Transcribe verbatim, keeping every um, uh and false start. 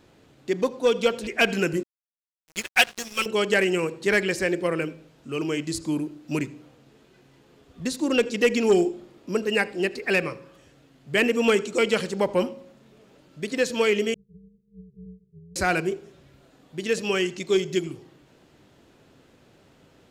te bëgg koo jot li àdduna bi ngir àdduna mën koo jariñoo ci régler seeni problème loolu mooy discours murit discours nag ci déggin woowu mënta ñàkk ñetti élément benn bi mooy ki koy joxe ci boppam bi ci des mooy li muy saala bi bi ci des mooy ki koy déglu